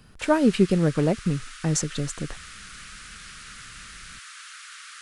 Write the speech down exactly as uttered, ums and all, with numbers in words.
Try if you can recollect me, I suggested.